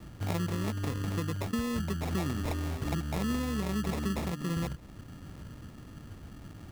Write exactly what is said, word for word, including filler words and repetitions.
and directed to the Tour de France, an annual long-distance cycling